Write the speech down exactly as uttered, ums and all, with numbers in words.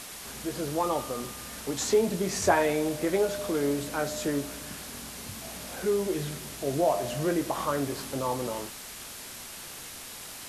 This is one of them, which seem to be saying, giving us clues as to who is or what is really behind this phenomenon.